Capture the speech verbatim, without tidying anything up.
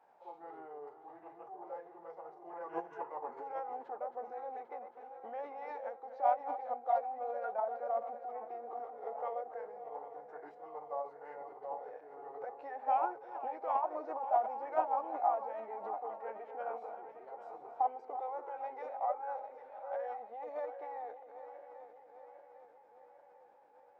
तो फिर इनको बुलाएंगे तो मैं समझता हूँ पूरा रूम छोटा पड़ जाएगा पूरा रूम छोटा पड़ जाएगा लेकिन मैं ये कुछ चाह रही हूँ कि हम कालीन वगैरह डालकर आपकी पूरी टीम को कवर करें ट्रेडिशनल अंदाज में तकिए हाँ नहीं तो आप मुझे बता दीजिएगा हम आ जाएंगे जो कोई ट्रेडिशनल अंदाज हम उसको कवर कर लेंगे और ये है कि